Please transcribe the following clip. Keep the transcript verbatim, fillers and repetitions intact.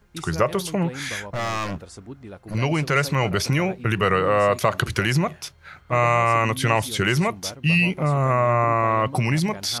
С издателство. А, много интересно е обяснил либер... а, това капитализмът, а, национал-социализмът и а, комунизмът